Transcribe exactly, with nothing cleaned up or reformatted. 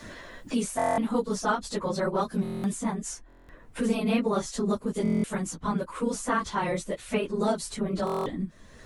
These sad and hopeless obstacles are welcome in one sense, for they enable us to look with indifference upon the cruel satires that fate loves to indulge in.